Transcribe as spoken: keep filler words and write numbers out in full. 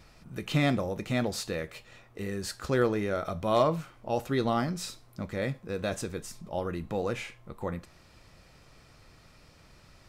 the candle, the candlestick, is clearly uh, above all three lines. Okay, that's if it's already bullish, according to